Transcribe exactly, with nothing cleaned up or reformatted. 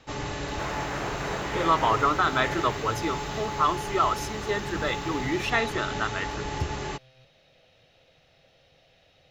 为了保证蛋白质的活性，通常需要新鲜制备用于筛选的蛋白质。